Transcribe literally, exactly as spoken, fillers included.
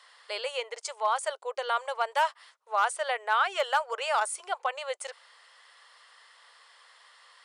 காலையில எந்திரிச்சு வாசல் கூட்டலாம்னு வந்தா வாசல நாயெல்லாம் ஒரே அசிங்கம் பண்ணி வச்சிருக்கு.